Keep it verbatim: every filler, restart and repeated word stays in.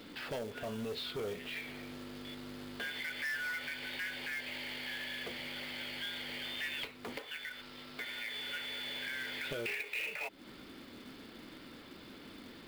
fault on this switch. So